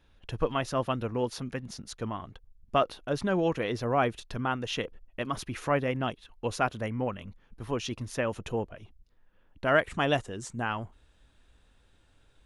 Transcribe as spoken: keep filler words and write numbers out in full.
to put myself under Lord Saint Vincent's command. But as no order is arrived to man the ship, it must be Friday night or Saturday morning before she can sail for Torbay. Direct my letters now